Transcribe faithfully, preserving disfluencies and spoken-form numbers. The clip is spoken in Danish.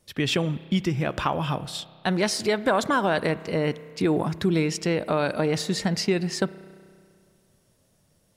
inspiration i det her powerhouse. Jamen, jeg, jeg blev også meget rørt af, af de ord, du læste, og, og jeg synes, han siger det så